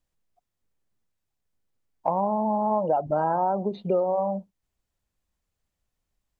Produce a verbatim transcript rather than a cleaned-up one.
Oh, nggak bagus dong.